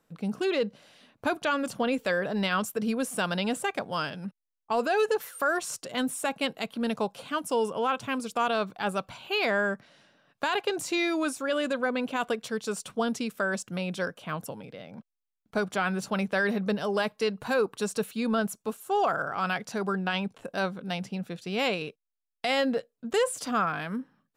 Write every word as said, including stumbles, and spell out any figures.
concluded, Pope John the twenty-third announced that he was summoning a second one. Although the first and second ecumenical councils a lot of times are thought of as a pair, Vatican Two was really the Roman Catholic Church's twenty-first major council meeting. Pope John the twenty-third had been elected pope just a few months before, on October ninth of nineteen fifty-eight. And this time,